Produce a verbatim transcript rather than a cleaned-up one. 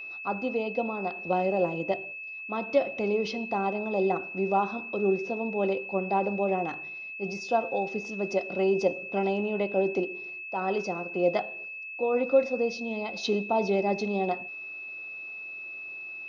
അതിവേഗമാണ് വൈറലായത്. മറ്റ് ടെലിവിഷൻ താരങ്ങളെല്ലാം വിവാഹം ഒരു ഉത്സവം പോലെ കൊണ്ടാടുമ്പോഴാണ് രജിസ്ട്രാർ ഓഫീസിൽ വെച്ച് റേജൻ പ്രണയിനിയുടെ കഴുത്തിൽ താലി ചാർത്തിയത്. കോഴിക്കോട് സ്വദേശിനിയായ ശില്പ ജയരാജനെയാണ്